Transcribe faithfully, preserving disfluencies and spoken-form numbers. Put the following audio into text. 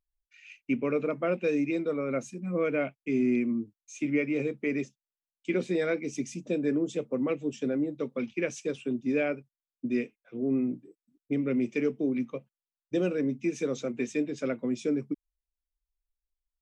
Y por otra parte, adhiriendo a lo de la senadora eh, Silvia Arias de Pérez, quiero señalar que si existen denuncias por mal funcionamiento, cualquiera sea su entidad, de algún miembro del Ministerio Público, deben remitirse los antecedentes a la Comisión de Juicio